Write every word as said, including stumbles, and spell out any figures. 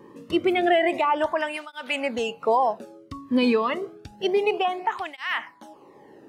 Ipinangre-regalo ko lang yung mga binibake ko. Ngayon, ibinibenta ko na.